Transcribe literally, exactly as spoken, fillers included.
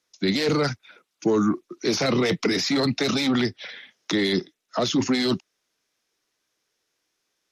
de guerra, por esa represión terrible que ha sufrido